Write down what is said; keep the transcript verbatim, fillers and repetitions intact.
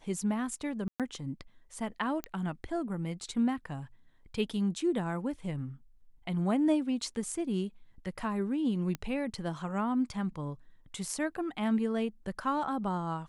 his master the merchant set out on a pilgrimage to Mecca, taking Judar with him. And when they reached the city, the Cairene repaired to the Haram temple to circumambulate the Ka'abah.